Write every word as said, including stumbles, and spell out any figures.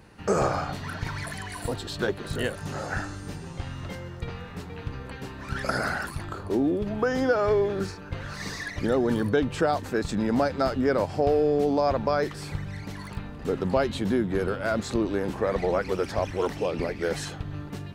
Uh, bunch of steak and stuff. Yeah. Uh, cool beanos. You know, when you're big trout fishing, you might not get a whole lot of bites, but the bites you do get are absolutely incredible, like with a topwater plug like this.